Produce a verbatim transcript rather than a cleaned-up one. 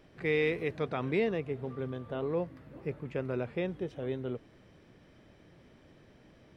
Que esto también hay que complementarlo escuchando a la gente, sabiéndolo.